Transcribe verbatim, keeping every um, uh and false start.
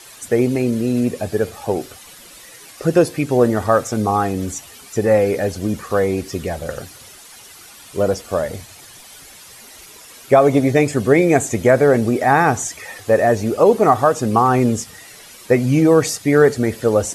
So they may need a bit of hope. Put those people in your hearts and minds today as we pray together. Let us pray. God, we give you thanks for bringing us together, and we ask that as you open our hearts and minds, that your Spirit may fill us